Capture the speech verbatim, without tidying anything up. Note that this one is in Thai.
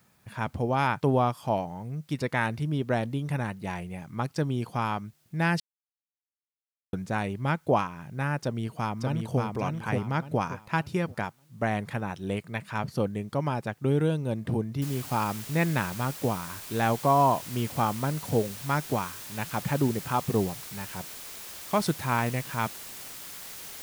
นะครับเพราะว่าตัวของกิจการที่มีแบรนดิ้งขนาดใหญ่เนี่ยมักจะมีความน่าสนใจมากกว่าน่าจะมีความมั่นคงปลอดภัยมากกว่าถ้าเทียบกับแบรนด์ขนาดเล็กนะครับส่วนหนึ่งก็มาจากด้วยเรื่องเงินทุนที่มีความแน่นหนามากกว่าแล้วก็มีความมั่นคงมากกว่านะครับถ้าดูในภาพรวมนะครับข้อสุดท้ายนะครับ